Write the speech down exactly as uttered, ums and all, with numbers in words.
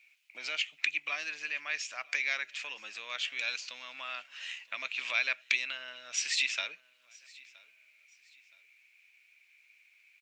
Mas eu acho que o Peaky Blinders ele é mais a pegada que tu falou, mas eu acho que o Yellowstone é uma, é uma que vale a pena assistir, sabe?